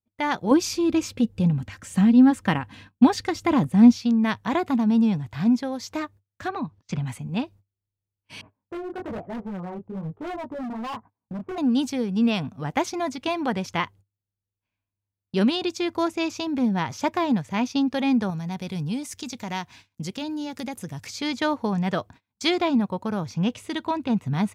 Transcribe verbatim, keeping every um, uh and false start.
た美味しいレシピっていうのもたくさんありますから、もしかしたら斬新な新たなメニューが誕生したかもしれませんね。ということで、ラジオ ワイティー の今日のテーマはにせんにじゅうにねん私の受験簿でした。読売中高生新聞は社会の最新トレンドを学べるニュース記事から受験に役立つ学習情報などじゅう代の心を刺激するコンテンツ満載